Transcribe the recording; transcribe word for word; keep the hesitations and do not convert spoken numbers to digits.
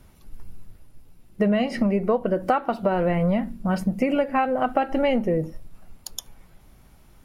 De minsken dy't boppe de tapasbar wenje, moasten tydlik har in appartemint út.